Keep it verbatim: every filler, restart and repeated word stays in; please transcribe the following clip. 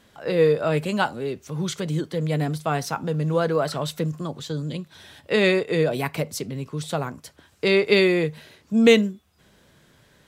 Øh, og jeg kan ikke engang øh, huske, hvad de hed, dem jeg nærmest var sammen med, men nu er det jo altså også femten år siden, ikke? Øh, øh, og jeg kan simpelthen ikke huske så langt. Øh, øh, men